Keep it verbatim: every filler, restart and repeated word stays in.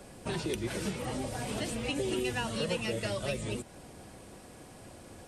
Just thinking about eating a goat makes me